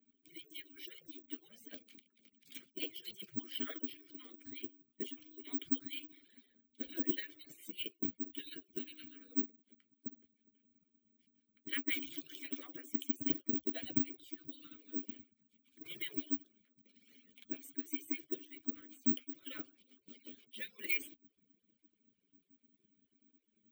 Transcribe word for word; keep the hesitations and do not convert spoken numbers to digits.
je vais dire jeudi douze, et jeudi prochain, je vous montrerai, je vous montrerai euh, l'avancée de euh, la peinture également, parce que c'est celle que bah, la peinture euh, numéro un, parce que c'est celle que je vais commencer. Voilà, je vous laisse.